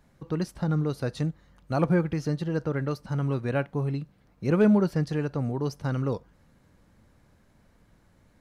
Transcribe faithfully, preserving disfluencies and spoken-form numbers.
తొలి స్థానంలో సచిన్, నలభై ఒకటి సెంచరీలతో రెండో స్థానంలో విరాట్ కోహ్లీ, ఇరవై మూడు సెంచరీలతో మూడో స్థానంలో